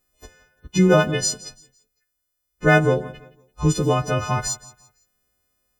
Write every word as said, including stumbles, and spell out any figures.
Do not listen. Brad Rowland, host of Locked On Hawks.